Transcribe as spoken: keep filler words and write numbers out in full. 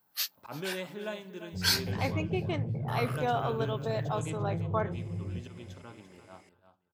반면에 헬라인들은 지혜를 I think it 구하고 can, I feel a little bit also like Jorge. 미국 논리적인 철학입니다.